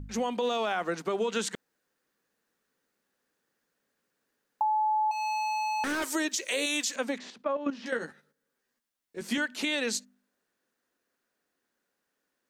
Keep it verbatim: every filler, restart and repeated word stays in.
one below average, but we'll just go. Average age of exposure. If your kid is